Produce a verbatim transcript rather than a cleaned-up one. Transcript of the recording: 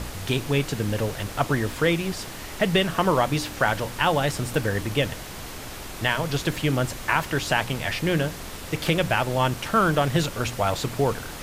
gateway to the Middle and Upper Euphrates, had been Hammurabi's fragile ally since the very beginning. Now, just a few months after sacking Eshnunna, the king of Babylon turned on his erstwhile supporter,